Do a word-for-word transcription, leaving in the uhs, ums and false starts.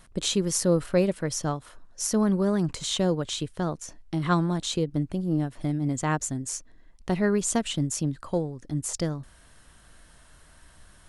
But she was so afraid of herself, so unwilling to show what she felt and how much she had been thinking of him in his absence, that her reception seemed cold and still.